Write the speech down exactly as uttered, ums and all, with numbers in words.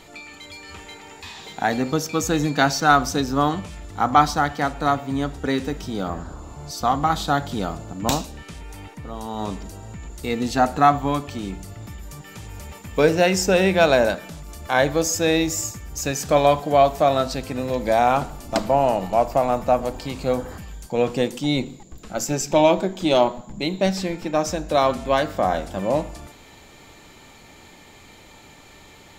Aí depois que vocês encaixar, vocês vão abaixar aqui a travinha preta aqui, ó. Só abaixar aqui, ó, tá bom? Pronto. Ele já travou aqui. Pois é isso aí, galera. Aí vocês, vocês colocam o alto-falante aqui no lugar, tá bom? O alto-falante tava aqui, que eu coloquei aqui. Aí vocês colocam aqui, ó, bem pertinho aqui da central do Wi-Fi, tá bom?